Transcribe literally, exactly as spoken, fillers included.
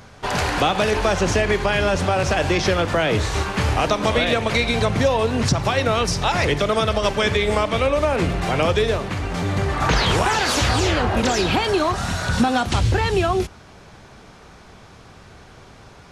Babalik pa sa semifinals para sa additional prize. At ang pamilyang magiging kampiyon sa finals, ay, ito naman ang mga pwedeng mapanalunan. Panoodin nyo. Para sa pamilyang Pinoy Henyo, mga papremyong